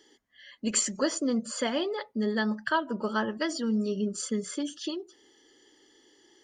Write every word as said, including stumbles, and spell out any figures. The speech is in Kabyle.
Deg iseggasen n tesɛin, nella neqqar deg uɣerbaz unnig n tsenselkimt